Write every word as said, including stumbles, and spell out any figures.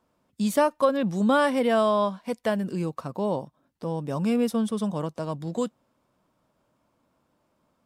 이 사건을 무마하려 했다는 의혹하고 또 명예훼손 소송 걸었다가 무고